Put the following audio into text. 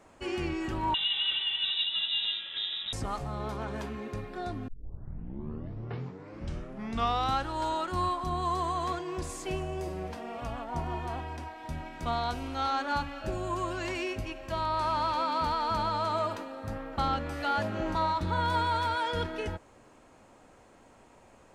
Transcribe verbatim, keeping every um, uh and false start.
Saan ka naroroon, sinta, pangarap ko'y ikaw, pagkat mahal kita.